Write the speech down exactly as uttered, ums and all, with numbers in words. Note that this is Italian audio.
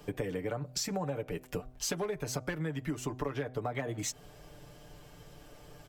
Telegram Simone Repetto. Se volete saperne di più sul progetto, magari vi